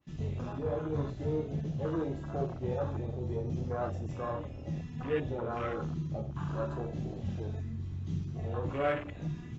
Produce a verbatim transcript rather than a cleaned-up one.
Yeah, everything's good. Everything's put together. There'll be engine mounts and stuff. The engine, I know, that's all cool. Alright.